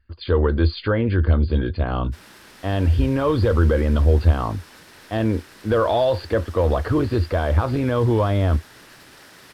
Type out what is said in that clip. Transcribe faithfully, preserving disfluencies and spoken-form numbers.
show where this stranger comes into town and he knows everybody in the whole town. And they're all skeptical of like, who is this guy? How does he know who I am?